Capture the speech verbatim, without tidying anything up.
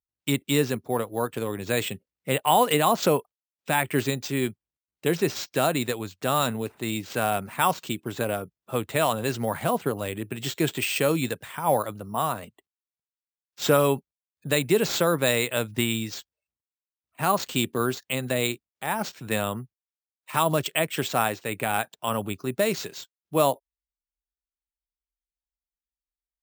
it is important work to the organization. And all it also factors into there's this study that was done with these um, housekeepers at a hotel, and it is more health related, but it just goes to show you the power of the mind. So they did a survey of these housekeepers, and they asked them how much exercise they got on a weekly basis. Well,